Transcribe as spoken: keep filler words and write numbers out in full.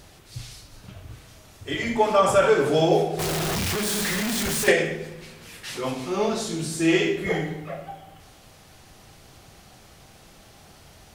Et U condensateur vaut plus Q sur C. Donc un sur C, Q.